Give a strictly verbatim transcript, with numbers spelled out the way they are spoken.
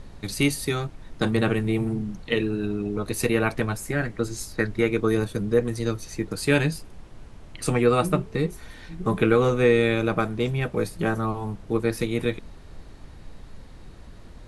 ejercicio. También aprendí el, lo que sería el arte marcial, entonces sentía que podía defenderme en ciertas situaciones. Eso me ayudó bastante, aunque luego de la pandemia pues ya no pude seguir